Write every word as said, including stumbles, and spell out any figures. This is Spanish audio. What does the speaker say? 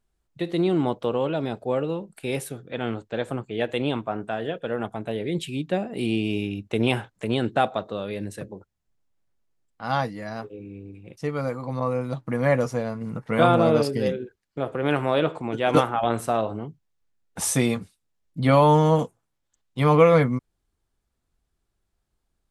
Yo tenía un Motorola, me acuerdo, que esos eran los teléfonos que ya tenían pantalla, pero era una pantalla bien chiquita y tenía, tenían tapa todavía en esa época. Ah, ya. Eh, Sí, pero como de los primeros eran los primeros claro, modelos de, que... de los primeros modelos como ya más No, avanzados, ¿no? sí, yo, yo me acuerdo que mi